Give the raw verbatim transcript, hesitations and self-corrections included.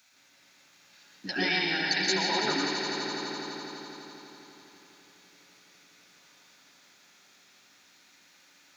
Dạo này em chơi số ổn không?